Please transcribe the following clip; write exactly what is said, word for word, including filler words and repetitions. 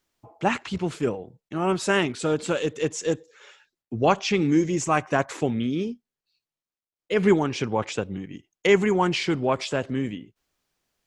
Black people feel. You know what I'm saying? So it's a, it, it's it. Watching movies like that, for me, everyone should watch that movie. Everyone should watch that movie.